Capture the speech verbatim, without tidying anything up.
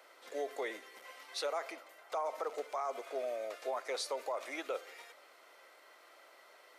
Cuco aí. Será que estava preocupado com, com a questão com a vida?